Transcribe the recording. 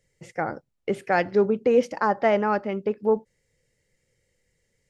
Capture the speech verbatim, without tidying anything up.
इसका इसका जो भी टेस्ट आता है ना ऑथेंटिक, वो